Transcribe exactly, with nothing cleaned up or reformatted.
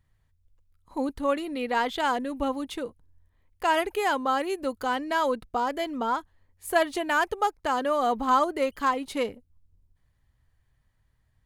હું થોડી નિરાશા અનુભવું છું કારણ કે અમારી દુકાનના ઉત્પાદનમાં સર્જનાત્મકતાનો અભાવ દેખાય છે.